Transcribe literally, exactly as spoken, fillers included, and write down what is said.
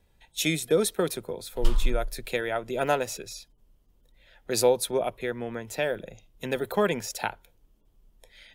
Choose those protocols for which you like to carry out the analysis. Results will appear momentarily in the Recordings tab.